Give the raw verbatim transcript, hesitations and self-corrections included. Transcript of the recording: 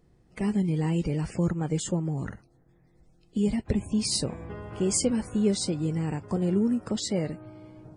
en el aire la forma de su amor, y era preciso que ese vacío se llenara con el único ser